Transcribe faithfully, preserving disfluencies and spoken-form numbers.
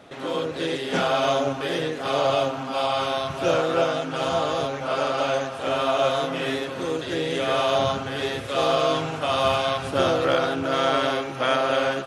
ทุติยามปิธัมมังสรณังคัจฉามิทุติยามปิสังฆังสรณังคัจ